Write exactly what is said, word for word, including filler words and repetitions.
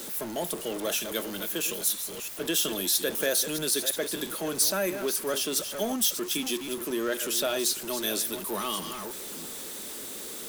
from multiple Russian government officials. Additionally, Steadfast Noon is expected to coincide with Russia's own strategic nuclear exercise known as the Gram.